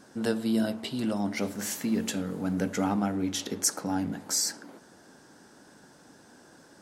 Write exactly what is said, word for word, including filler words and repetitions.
The V I P lounge of the theatre when the drama reached its climax.